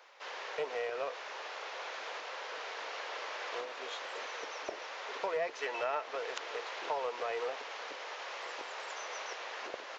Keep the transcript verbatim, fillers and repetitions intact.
Inhale up. We'll just there's probably eggs in that, but it's, it's pollen mainly.